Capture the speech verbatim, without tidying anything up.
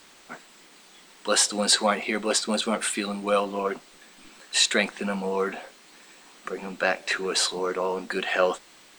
Bless the ones who aren't here. Bless the ones who aren't feeling well, Lord. Strengthen them, Lord. Bring them back to us, Lord, all in good health.